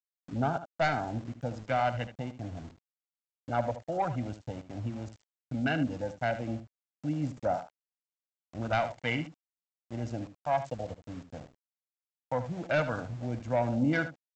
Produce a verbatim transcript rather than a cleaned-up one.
not found because God had taken him. Now before he was taken, he was commended as having pleased God. And without faith, it is impossible to please him. For whoever would draw near